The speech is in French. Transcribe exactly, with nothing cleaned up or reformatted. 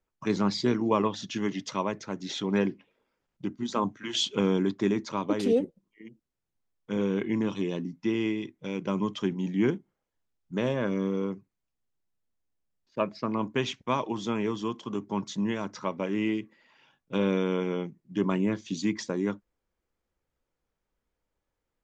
présentiel ou alors si tu veux du travail traditionnel. De plus en plus, euh, le télétravail est OK. devenu euh, une réalité euh, dans notre milieu, mais euh, ça, ça n'empêche pas aux uns et aux autres de continuer à travailler euh, de manière physique, c'est-à-dire